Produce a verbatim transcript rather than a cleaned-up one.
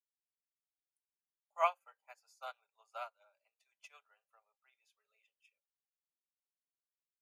Crawford has a son with Lozada and two children from a previous relationship.